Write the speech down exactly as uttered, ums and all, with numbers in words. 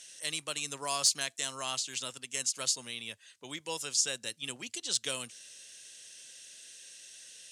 anybody in the Raw, SmackDown rosters, nothing against WrestleMania, but we both have said that, you know, we could just go and